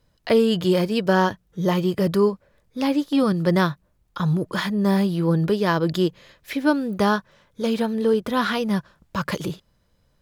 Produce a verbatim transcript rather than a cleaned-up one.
ꯑꯩꯒꯤ ꯑꯔꯤꯕ ꯂꯥꯏꯔꯤꯛ ꯑꯗꯨ ꯂꯥꯏꯔꯤꯛ ꯌꯣꯟꯕꯅ ꯑꯃꯨꯛ ꯍꯟꯅ ꯌꯣꯟꯕ ꯌꯥꯕꯒꯤ ꯐꯤꯚꯝꯗ ꯂꯩꯔꯝꯂꯣꯏꯗ꯭ꯔꯥ ꯍꯥꯏꯅ ꯄꯥꯈꯠꯂꯤ꯫